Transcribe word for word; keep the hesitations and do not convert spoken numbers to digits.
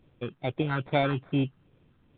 I think I'll try to keep